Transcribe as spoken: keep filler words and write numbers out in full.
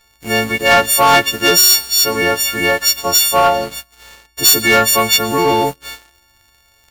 And we add five to this, so we have three x plus five. This will be our function rule.